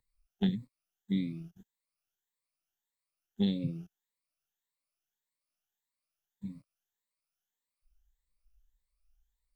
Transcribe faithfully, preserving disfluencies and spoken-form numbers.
음. 음. 음. 음.